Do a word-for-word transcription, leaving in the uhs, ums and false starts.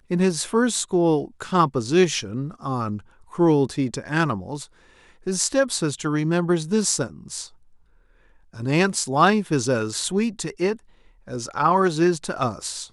In his first school composition on cruelty to animals, his stepsister remembers this sentence: "An ant's life is as sweet to it as ours is to us."